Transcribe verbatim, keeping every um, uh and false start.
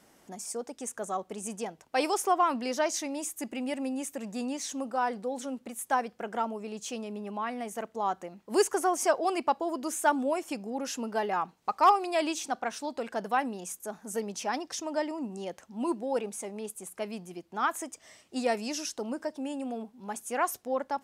все-таки сказал президент. По его словам, в ближайшие месяцы премьер-министр Денис Шмыгаль должен представить программу увеличения минимальной зарплаты. Высказался он и по поводу самой фигуры Шмыгаля. Пока у меня лично прошло только два месяца. Замечаний к Шмыгалю нет. Мы боремся вместе с ковид девятнадцать, и я вижу, что мы как минимум мастера спорта